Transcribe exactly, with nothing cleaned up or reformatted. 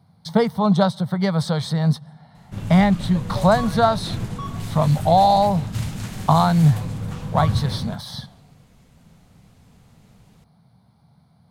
He's faithful and just to forgive us our sins and to cleanse us from all unrighteousness.